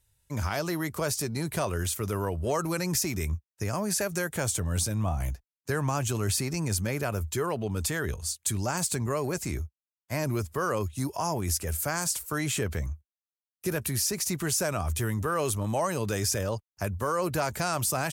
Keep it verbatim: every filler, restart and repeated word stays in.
Highly requested new colors for their award-winning seating, they always have their customers in mind. Their modular seating is made out of durable materials to last and grow with you. And with Burrow, you always get fast, free shipping. Get up to sixty percent off during Burrow's Memorial Day sale at burrow.com slash